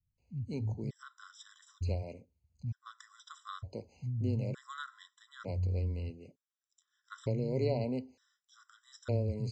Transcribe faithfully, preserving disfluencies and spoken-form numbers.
in cui andarsi a rifugiare. Anche questo fatto viene regolarmente ignorato dai media. Gli oriani sono